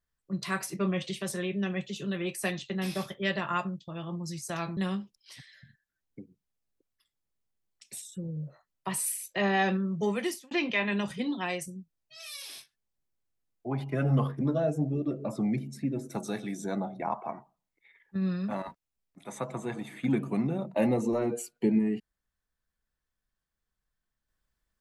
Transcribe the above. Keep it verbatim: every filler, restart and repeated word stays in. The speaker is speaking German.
Und tagsüber möchte ich was erleben, da möchte ich unterwegs sein. Ich bin dann doch eher der Abenteurer, muss ich sagen. Ne? So, was, ähm, wo würdest du denn gerne noch hinreisen? Wo ich gerne noch hinreisen würde, also mich zieht es tatsächlich sehr nach Japan. Mhm. Äh, das hat tatsächlich viele Gründe. Einerseits bin ich